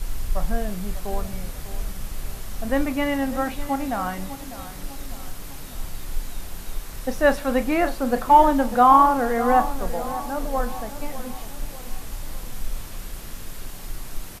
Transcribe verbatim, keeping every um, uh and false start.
for whom he foreknew. And then beginning in verse twenty-nine, it says, for the gifts of the calling of God are irrefutable. In other words, they can't be